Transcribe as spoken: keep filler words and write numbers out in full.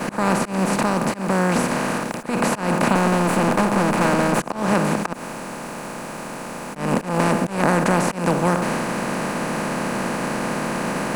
crossings, tall timbers, creekside commons, and Oakland commons all have, and, and that they are addressing the work